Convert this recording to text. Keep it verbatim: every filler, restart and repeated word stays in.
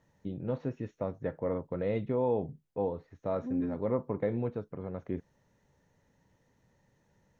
Y no sé si estás de acuerdo con ello o, o si estás en Mm, desacuerdo, porque hay muchas personas que